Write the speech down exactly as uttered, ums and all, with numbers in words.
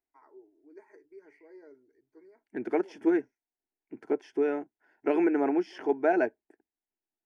ولحق بيها شويه الدنيا. انتقالات شتويه انتقالات شتويه رغم ان مرموش خد بالك